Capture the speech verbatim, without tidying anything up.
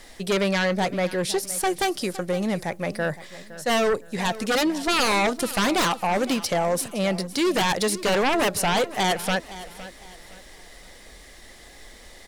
giving our impact makers just to say thank you for being an impact maker. So you have to get involved to find out all the details, and to do that, just go to our website at front